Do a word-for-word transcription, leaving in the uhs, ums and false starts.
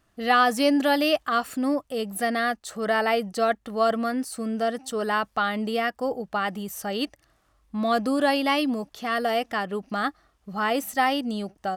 राजेन्द्रले आफ्नो एकजना छोरालाई जटवर्मन सुन्दर चोला पाण्ड्याको उपाधिसहित मदुरैलाई मुख्यालयका रूपमा वाइसराय नियुक्त